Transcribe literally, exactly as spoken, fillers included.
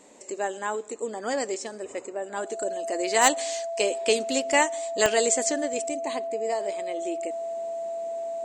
Festival Náutico, una nueva edición del Festival Náutico en el Cadillal, que, que implica la realización de distintas actividades en el dique.